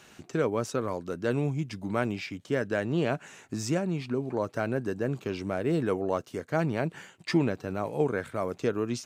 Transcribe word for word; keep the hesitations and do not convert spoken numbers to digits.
ترەوە سەرڕاڵ دەدەن و هیچ گومانیشی تیادا نییە زیانیش لە وڵاتانە دەدەن کە ژمارەیە لە وڵاتیەکانیان چوونەتە ناو ئەو ڕێکخراوە تێرۆریست